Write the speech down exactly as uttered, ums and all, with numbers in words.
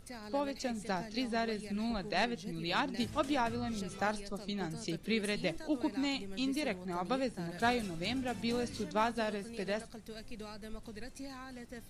povećan za tri zarez nula devet milijardi, objavilo je Ministarstvo finansija i privrede. Ukupne indirektne obaveze na kraju novembra bile su dva zarez pedeset